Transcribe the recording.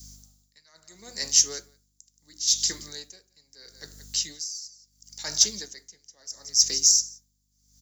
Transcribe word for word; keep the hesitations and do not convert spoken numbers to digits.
An argument ensued which culminated in the accused punching the victim twice on his face.